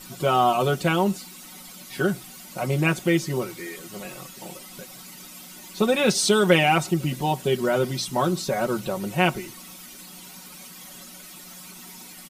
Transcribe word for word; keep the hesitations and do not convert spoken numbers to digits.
to uh, other towns? Sure. I mean, that's basically what it is. I mean, all that thing. So they did a survey asking people if they'd rather be smart and sad or dumb and happy.